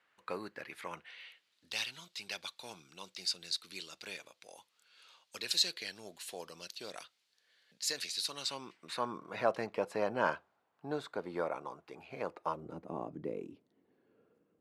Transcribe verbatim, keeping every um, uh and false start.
åka ut därifrån. Där är någonting där bakom, någonting som den skulle vilja pröva på. Och det försöker jag nog få dem att göra. Sen finns det sådana som, som helt enkelt säger nej, nu ska vi göra någonting helt annat av dig.